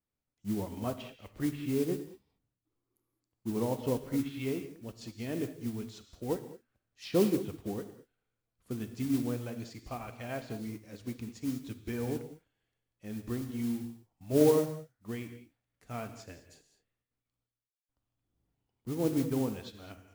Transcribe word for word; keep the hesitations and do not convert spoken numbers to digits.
You are much appreciated. We would also appreciate, once again, if you would support, show your support for the D U N Legacy Podcast, and we as we continue to build and bring you more great content. We're going to be doing this, man.